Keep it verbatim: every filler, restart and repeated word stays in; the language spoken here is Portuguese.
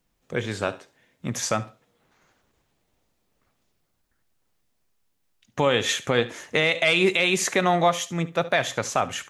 Pois, exato. Interessante. Pois, pois. É, é, é isso que eu não gosto muito da pesca, sabes?